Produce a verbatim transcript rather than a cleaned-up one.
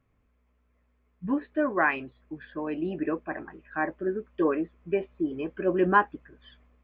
Busta Rhymes usó el libro para manejar productores de cine problemáticos.